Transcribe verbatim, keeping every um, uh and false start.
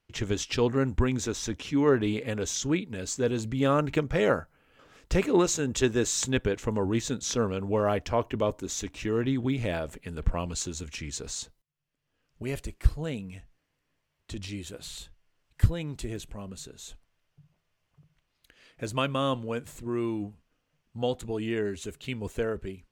each of his children brings a security and a sweetness that is beyond compare. Take a listen to this snippet from a recent sermon where I talked about the security we have in the promises of Jesus. We have to cling to Jesus, cling to his promises. As my mom went through multiple years of chemotherapy,